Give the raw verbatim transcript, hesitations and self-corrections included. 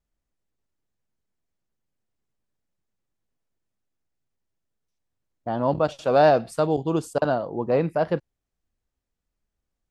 يعني هم الشباب سابوا طول السنه وجايين في اخر.